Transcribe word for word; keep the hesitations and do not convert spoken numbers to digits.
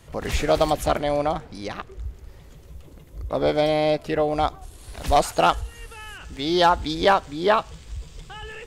Poi riuscirò ad ammazzarne uno? Yeah. Vabbè, ve ne tiro una vostra. Via, via, via.